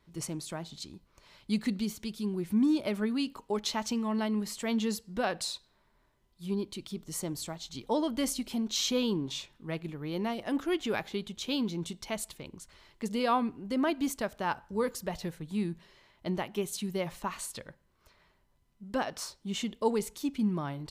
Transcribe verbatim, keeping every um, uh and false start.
the same strategy. You could be speaking with me every week or chatting online with strangers, but you need to keep the same strategy. All of this you can change regularly, and I encourage you actually to change and to test things, because they are there might be stuff that works better for you and that gets you there faster. But you should always keep in mind